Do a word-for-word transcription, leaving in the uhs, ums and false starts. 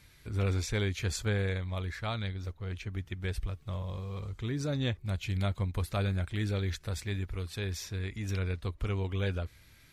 Razveselit će sve mališane za koje će biti besplatno klizanje. Znači, nakon postavljanja klizališta slijedi proces izrade tog prvog leda.